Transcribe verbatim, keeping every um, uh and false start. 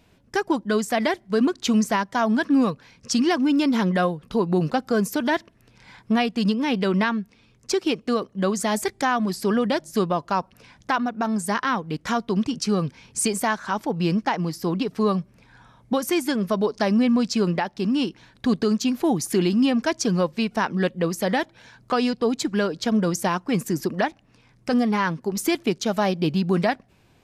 Các cuộc đấu giá đất với mức trúng giá cao ngất ngưởng chính là nguyên nhân hàng đầu thổi bùng các cơn sốt đất. Ngay từ những ngày đầu năm, trước hiện tượng đấu giá rất cao một số lô đất rồi bỏ cọc, tạo mặt bằng giá ảo để thao túng thị trường diễn ra khá phổ biến tại một số địa phương. Bộ Xây dựng và Bộ Tài nguyên Môi trường đã kiến nghị Thủ tướng Chính phủ xử lý nghiêm các trường hợp vi phạm luật đấu giá đất, có yếu tố trục lợi trong đấu giá quyền sử dụng đất. Các ngân hàng cũng siết việc cho vay để đi buôn đất.